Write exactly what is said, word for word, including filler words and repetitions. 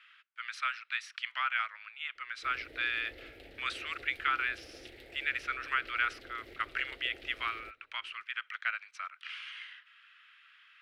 pe mesajul de schimbare a României, pe mesajul de măsuri prin care tinerii să nu-și mai dorească ca prim obiectiv al, după absolvire, plecarea din țară.